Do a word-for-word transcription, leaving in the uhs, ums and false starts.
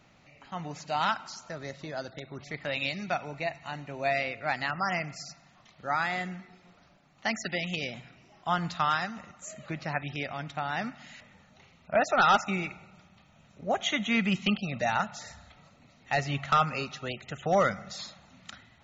humble start. There'll be a few other people trickling in, but we'll get underway right now. My name's Ryan. Thanks for being here on time. It's good to have you here on time. I just want to ask you, what should you be thinking about as you come each week to forums?